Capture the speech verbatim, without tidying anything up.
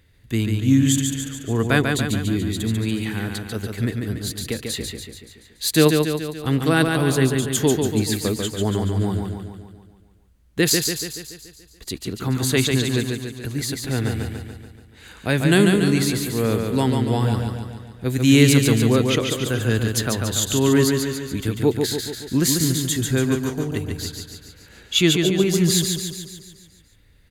being used or about to be used, and we had other commitments to get to. Still, I'm glad I was able to talk to these folks one-on-one. This particular conversation is with Elisa Perman. I have known Elisa for a long while. Over the years I've done workshops with her, heard her tell her stories, read her books, listened to her recordings. She has always inspired